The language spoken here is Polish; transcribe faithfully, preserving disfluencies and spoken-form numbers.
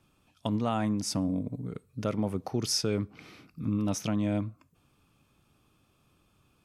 online, są darmowe kursy na stronie